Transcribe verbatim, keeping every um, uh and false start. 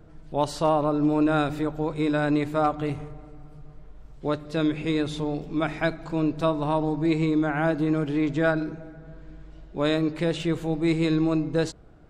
وصار المنافق إلى نفاقه، والتمحيص محك تظهر به معادن الرجال وينكشف به المندس